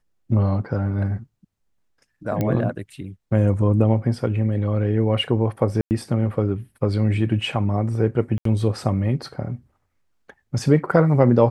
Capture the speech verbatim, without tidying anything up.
Não, cara, né? Dá uma Eu, olhada aqui. é, eu vou dar uma pensadinha melhor aí. Eu acho que eu vou fazer isso também, fazer, fazer um giro de chamadas aí pra pedir uns orçamentos, cara. Mas se bem que o cara não vai me dar